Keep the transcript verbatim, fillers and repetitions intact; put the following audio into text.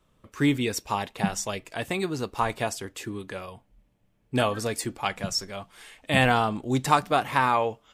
a previous podcast, like I think it was a podcast or two ago. No, it was like two podcasts ago. And um, we talked about how